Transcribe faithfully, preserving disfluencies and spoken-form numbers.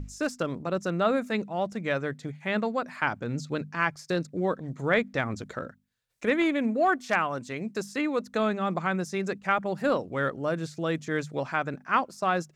system, but it's another thing altogether to handle what happens when accidents or breakdowns occur. It can be even more challenging to see what's going on behind the scenes at Capitol Hill, where legislatures will have an outsized